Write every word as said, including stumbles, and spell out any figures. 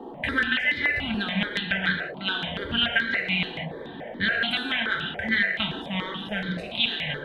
คือมันไม่ได้แค่ตัวน้องมันเป็นปัญหาของเราเพราะเราตั้งใจเรียนแล้วเราต้องมาแบบคะแนนตอบคอคนที่เกี่ยว